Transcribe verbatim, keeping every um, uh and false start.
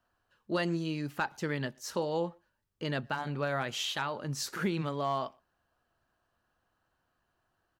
When you factor in a tour, in a band where I shout and scream a lot,